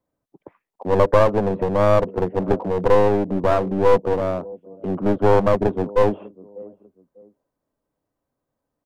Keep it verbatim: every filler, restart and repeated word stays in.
como lo acabas de mencionar, por ejemplo, como Braid, Vivaldi, Opera, incluso Microsoft Edge.